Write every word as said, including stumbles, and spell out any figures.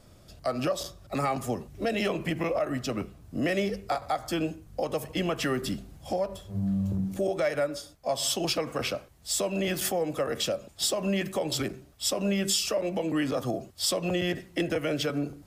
unjust and harmful. Many young people are reachable. Many are acting out of immaturity, hurt, poor guidance, or social pressure. Some need form correction. Some need counseling. Some need strong boundaries at home. Some need intervention